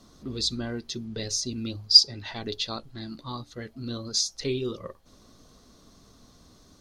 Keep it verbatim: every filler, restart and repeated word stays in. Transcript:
He was married to Bessie Mills and had a child named Alfred Mills Taylor.